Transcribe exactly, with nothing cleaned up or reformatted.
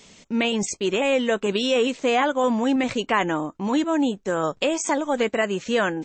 Me inspiré en lo que vi e hice algo muy mexicano, muy bonito, es algo de tradición.